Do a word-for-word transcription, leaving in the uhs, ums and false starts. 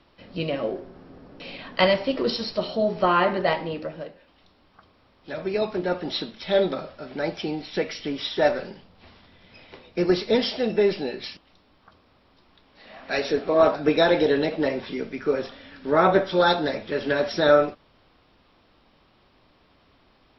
you know. And I think it was just the whole vibe of that neighborhood. Now, we opened up in September of nineteen sixty-seven. It was instant business. I said, Bob, we got to get a nickname for you because Robert Plotnick does not sound